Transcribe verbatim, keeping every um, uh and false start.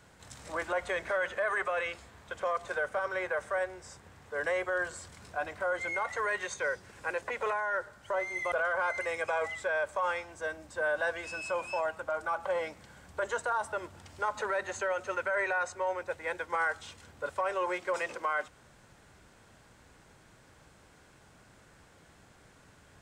We'd like to encourage everybody to talk to their family, their friends, their neighbours, and encourage them not to register. And if people are frightened by that are happening about uh, fines and uh, levies and so forth, about not paying, then just ask them not to register until the very last moment at the end of March, the final week going into March.